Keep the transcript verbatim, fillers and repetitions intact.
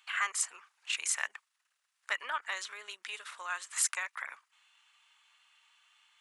Handsome, she said, but not as really beautiful as the Scarecrow.